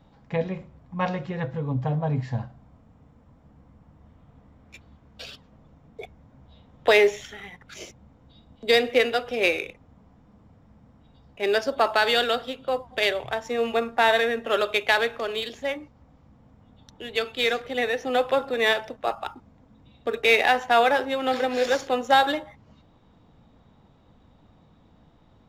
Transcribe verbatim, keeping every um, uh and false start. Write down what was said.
¿Qué le, más le quieres preguntar, Marixa? Pues yo entiendo que, que no es su papá biológico, pero ha sido un buen padre dentro de lo que cabe con Ilse. Yo quiero que le des una oportunidad a tu papá, porque hasta ahora ha sido un hombre muy responsable.